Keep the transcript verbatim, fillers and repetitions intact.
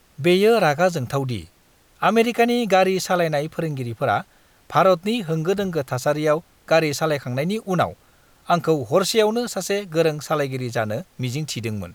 बेयो रागा जोंथाव दि आमेरिकानि गारि सालायनाय फोरोंगिरिफोरा भारतनि होंगो-दोंगो थासारियाव गारि सालायखांनायनि उनाव आंखौ हरसेआवनो सासे गोरों सालायगिरि जानो मिजिं थिदोंमोन!